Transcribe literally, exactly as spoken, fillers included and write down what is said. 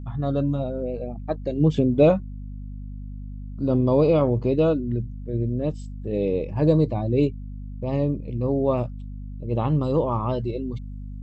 احنا لما حتى الموسم ده لما وقع وكده ال- الناس آه، هجمت عليه. فاهم اللي هو يا جدعان ما يقع عادي، ايه المشكلة؟